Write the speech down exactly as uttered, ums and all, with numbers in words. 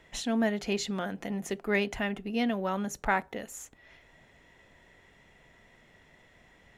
National Meditation Month, and it's a great time to begin a wellness practice.